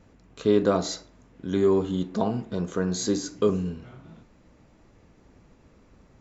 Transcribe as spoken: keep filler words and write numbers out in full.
Kay Das Leo Hee Tong and Francis Ng